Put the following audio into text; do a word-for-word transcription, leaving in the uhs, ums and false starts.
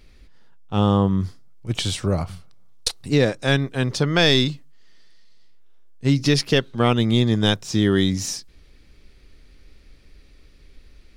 Um, which is rough. Yeah, and, and to me, he just kept running in in that series.